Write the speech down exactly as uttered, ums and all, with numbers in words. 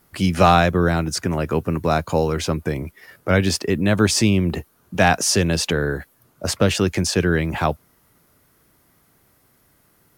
vibe around it's going to like open a black hole or something. But I just, it never seemed that sinister, especially considering how